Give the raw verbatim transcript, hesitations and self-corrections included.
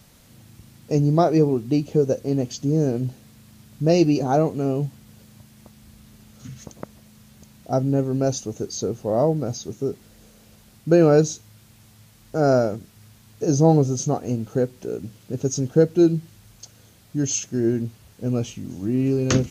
And you might be able to decode that N X D N. Maybe, I don't know. I've never messed with it so far. I'll mess with it. But anyways, uh, as long as it's not encrypted. If it's encrypted, you're screwed unless you really know